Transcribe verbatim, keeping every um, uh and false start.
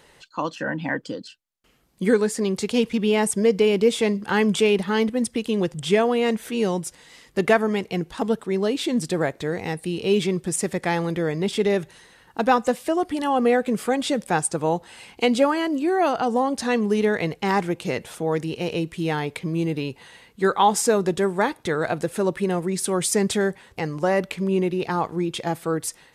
culture and heritage. You're listening to K P B S Midday Edition. I'm Jade Hindman speaking with Joanne Fields, the Government and Public Relations Director at the Asian Pacific Islander Initiative, about the Filipino-American Friendship Festival. And Joanne, you're a, a longtime leader and advocate for the A A P I community. You're also the director of the Filipino Resource Center and led community outreach efforts